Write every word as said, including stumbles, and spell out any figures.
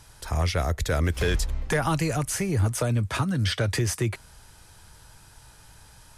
Montageakte ermittelt. Der A D A C hat seine Pannenstatistik